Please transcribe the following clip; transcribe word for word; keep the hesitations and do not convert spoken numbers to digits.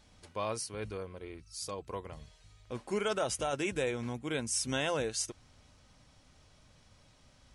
bāzes veidojam arī savu programmu. Kur radās tāda ideja un no kurienes smēlies?